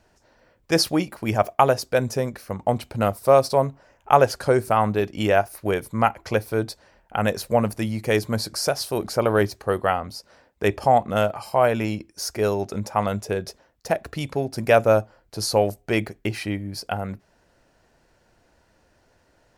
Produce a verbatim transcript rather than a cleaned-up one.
This week we have Alice Bentinck from Entrepreneur First on. Alice co-founded E F with Matt Clifford, and it's one of the U K's most successful accelerator programs. They partner highly skilled and talented tech people together to solve big issues and